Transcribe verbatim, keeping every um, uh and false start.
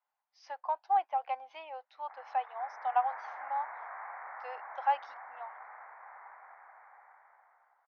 Ce canton était organisé autour de Fayence dans l'arrondissement de Draguignan.